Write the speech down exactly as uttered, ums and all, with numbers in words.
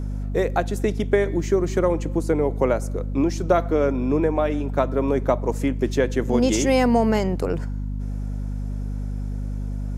E, aceste echipe ușor, ușor au început să ne ocolească. Nu știu dacă nu ne mai încadrăm noi ca profil pe ceea ce vor ei. Nici nu e momentul.